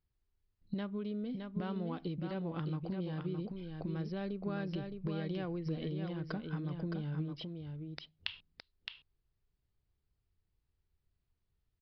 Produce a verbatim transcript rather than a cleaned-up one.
Nabulime baamuwa ebirabo amakumi abiri ku mazaalibwa ge bwe yali aweza emyaka amakumi abiri.